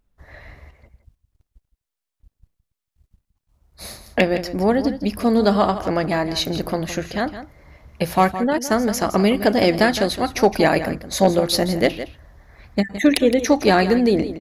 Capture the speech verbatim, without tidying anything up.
Evet, bu arada bir konu daha aklıma geldi şimdi konuşurken. E farkındaysan mesela Amerika'da evden çalışmak çok yaygın son dört senedir. Yani Türkiye'de çok yaygın değil.